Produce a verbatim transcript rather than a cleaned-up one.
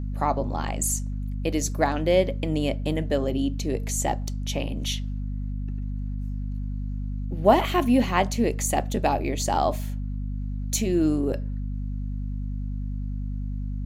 problem lies. It is grounded in the inability to accept change. What have you had to accept about yourself to